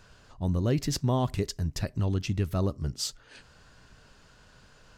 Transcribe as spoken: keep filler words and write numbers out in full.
on the latest market and technology developments.